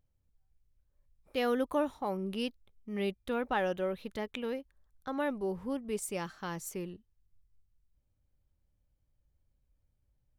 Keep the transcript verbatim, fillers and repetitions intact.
তেওঁলোকৰ সংগীত, নৃত্যৰ পাৰদৰ্শিতাক লৈ আমাৰ বহুত বেছি আশা আছিল।